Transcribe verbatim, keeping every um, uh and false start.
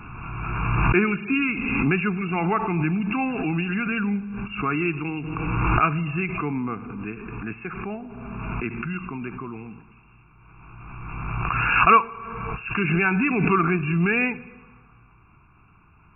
Et aussi, mais je vous envoie comme des moutons au milieu des loups. Soyez donc avisés comme des, les serpents et purs comme des colombes. Alors, ce que je viens de dire, on peut le résumer